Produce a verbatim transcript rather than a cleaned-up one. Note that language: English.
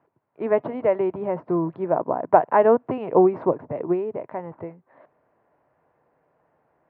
eventually that lady has to give up what, but I don't think it always works that way, that kind of thing.